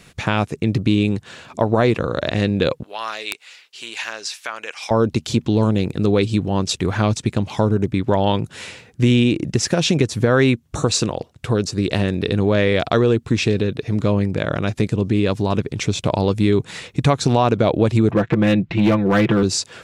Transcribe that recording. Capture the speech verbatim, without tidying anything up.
path into being a writer and why he has found it hard to keep learning in the way he wants to, how it's become harder to be wrong. The discussion gets very personal towards the end in a way. I really appreciated him going there, and I think it'll be of a lot of interest to all of you. He talks a lot about what he would recommend to young writers